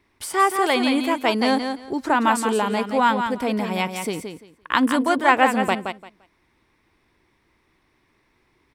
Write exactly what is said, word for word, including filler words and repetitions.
फिसा सोलायनायनि थाखायनो उफ्रा मासुल लानायखौ आं फोथायनो हायाखिसै। आं जोबोद रागा जोंबाय।